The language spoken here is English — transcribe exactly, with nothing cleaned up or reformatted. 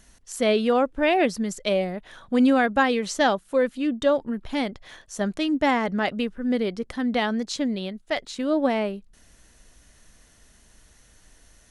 Say your prayers, Miss Eyre, when you are by yourself, for if you don't repent, something bad might be permitted to come down the chimney and fetch you away."